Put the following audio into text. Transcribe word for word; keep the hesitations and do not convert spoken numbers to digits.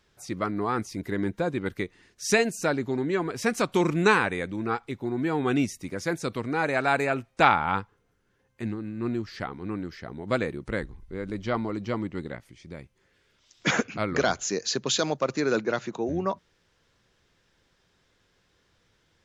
vanno anzi incrementati, perché senza l'economia, senza tornare ad una economia umanistica, senza tornare alla realtà, e non, non ne usciamo, non ne usciamo. Valerio, prego, eh, leggiamo, leggiamo i tuoi grafici, dai. Allora. Grazie. Se possiamo partire dal grafico uno.